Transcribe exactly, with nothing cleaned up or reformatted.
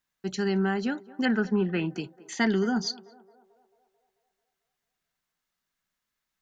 ocho de mayo del dos mil veinte. Saludos.